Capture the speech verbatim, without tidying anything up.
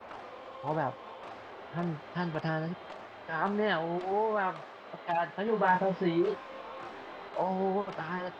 เพราะแบบท่านท่านประธานน้ำเนี่ยโอ้โหแบบประกาศนโยบายภาษีโอ้ตายแล้ว